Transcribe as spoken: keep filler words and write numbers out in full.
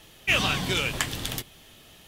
Am I good?